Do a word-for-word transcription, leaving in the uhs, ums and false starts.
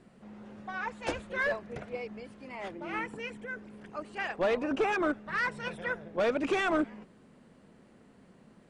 Bye, sister. Don't appreciate Michigan Avenue. Bye, sister. Oh, shut up. Wave to the camera. Bye, sister. Wave at the camera.